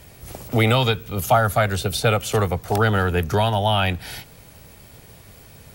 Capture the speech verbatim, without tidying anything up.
We know that the firefighters have set up sort of a perimeter. They've drawn a line.